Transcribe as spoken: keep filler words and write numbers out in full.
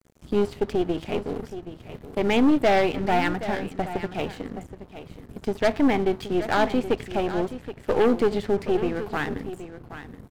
used for T V cables. They mainly vary in diameter and specifications. It is recommended to use R G six cables for all digital T V requirements.